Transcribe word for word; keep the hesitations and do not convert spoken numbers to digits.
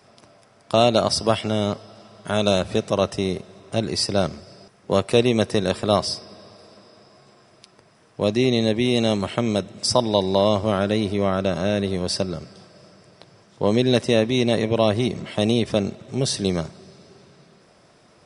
قال: أصبحنا على فطرة الإسلام وكلمة الإخلاص ودين نبينا محمد صلى الله عليه وعلى آله وسلم وملة أبينا إبراهيم حنيفا مسلما